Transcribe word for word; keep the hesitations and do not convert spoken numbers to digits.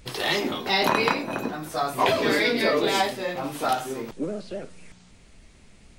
Damn. Andy, I'm saucy. You're in your glasses. I'm saucy. Well said.